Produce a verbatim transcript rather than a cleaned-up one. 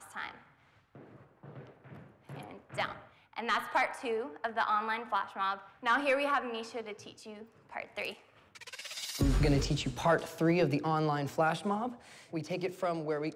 time. And down. And that's part two of the online flash mob. Now here we have Misha to teach you part three. I'm going to teach you part three of the online flash mob. We take it from where we